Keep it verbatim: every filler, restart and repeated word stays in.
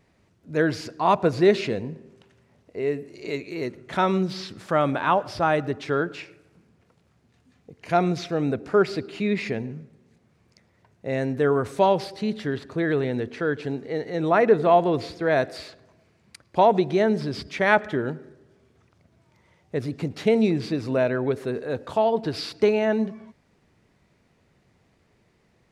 there's opposition. It, it, it comes from outside the church. It comes from the persecution. And there were false teachers clearly in the church. And in, in light of all those threats, Paul begins this chapter as he continues his letter with a, a call to stand